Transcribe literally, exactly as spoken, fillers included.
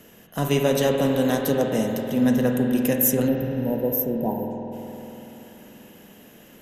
Aveva già abbandonato la band prima della pubblicazione del nuovo Say Die.